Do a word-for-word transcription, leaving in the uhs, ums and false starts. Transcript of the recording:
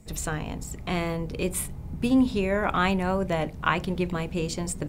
of science. And it's being here, I know that I can give my patients the